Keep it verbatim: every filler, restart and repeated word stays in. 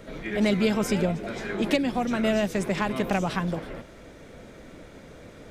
en el viejo sillón. Y qué mejor manera de festejar que trabajando.